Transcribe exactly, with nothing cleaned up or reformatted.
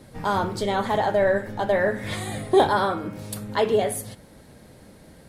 Um, Janelle had other, other um, ideas.